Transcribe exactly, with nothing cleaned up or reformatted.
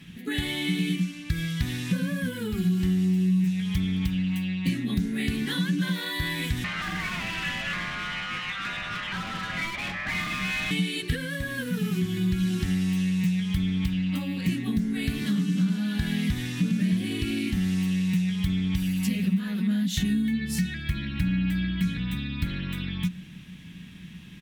Rain. Ooh, it won't rain on my rain. Ooh, oh, it won't rain on my parade. Take a mile of my shoes.